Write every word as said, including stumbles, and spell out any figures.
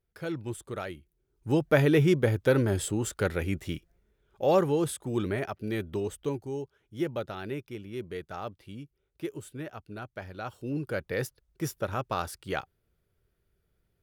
کھل مسکرائی، وہ پہلے ہی بہتر محسوس کر رہی تھی، اور وہ اسکول میں اپنے دوستوں کو یہ بتانے کے لیے بے تاب تھی کہ اس نے اپنا پہلا خون کا ٹیسٹ کس طرح پاس کیا۔